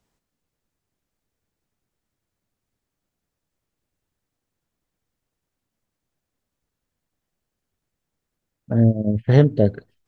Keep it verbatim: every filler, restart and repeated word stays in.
آه، فهمتك.